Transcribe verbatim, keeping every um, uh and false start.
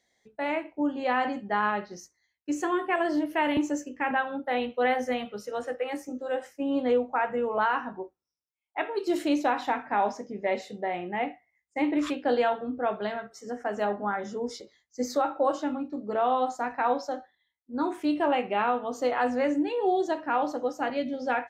peculiaridades, que são aquelas diferenças que cada um tem. Por exemplo, se você tem a cintura fina e o quadril largo, é muito difícil achar calça que veste bem, né? Sempre fica ali algum problema, precisa fazer algum ajuste. Se sua coxa é muito grossa, a calça não fica legal, você às vezes nem usa calça, gostaria de usar